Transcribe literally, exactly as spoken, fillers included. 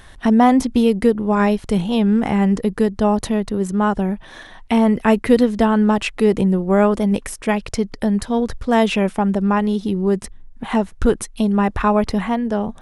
I meant to be a good wife to him and a good daughter to his mother, and I could have done much good in the world and extracted untold pleasure from the money he would have put in my power to handle.